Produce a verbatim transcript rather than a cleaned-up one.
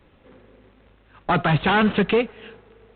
और पहचान सके